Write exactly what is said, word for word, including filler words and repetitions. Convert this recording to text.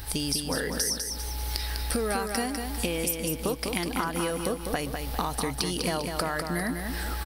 these words. Puraka is a book and audiobook by author D L Gardner,